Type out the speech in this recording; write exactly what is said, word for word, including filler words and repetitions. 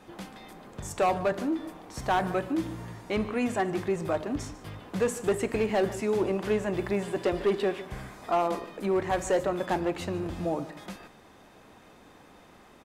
stop button, start button, increase and decrease buttons. This basically helps you increase and decrease the temperature uh, you would have set on the convection mode.